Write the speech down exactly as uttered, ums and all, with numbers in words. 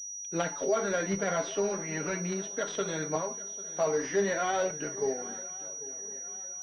La croix de la Libération lui est remise personnellement par le général de Gaulle.